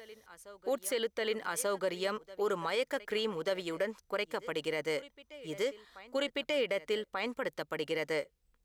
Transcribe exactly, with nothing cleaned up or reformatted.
உட்செலுத்தலின் அசௌகரியம் ஒரு மயக்க கிரீம் உதவியுடன் குறைக்கப்படுகிறது. இது குறிப்பிட்ட இடத்தில் பயன்படுத்தப்படுகிறது.